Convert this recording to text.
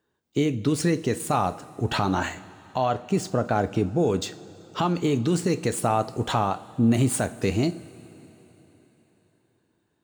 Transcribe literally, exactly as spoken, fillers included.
एक दूसरे के साथ उठाना है और किस प्रकार के बोझ हम एक दूसरे के साथ उठा नहीं सकते हैं।